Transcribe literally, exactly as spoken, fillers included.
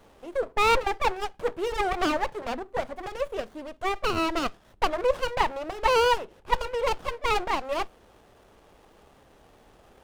นี่ถูกต้องแล้วแต่เนี่ยคือพี่รู้นะว่าถึงแม้ผู้ป่วยเขาจะไม่ได้เสียชีวิตก็ตามอ่ะแต่น้องพี่ทำแบบนี้ไม่ได้ถ้าน้องพี่รับขั้นตอนแบบนี้